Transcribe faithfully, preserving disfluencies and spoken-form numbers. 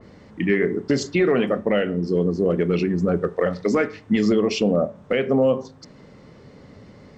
или тестирование, как правильно называть, я даже не знаю, как правильно сказать, не завершено. Поэтому